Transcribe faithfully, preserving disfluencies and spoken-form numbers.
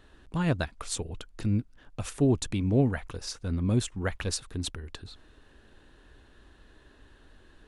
A buyer of that sort can afford to be more reckless than the most reckless of conspirators.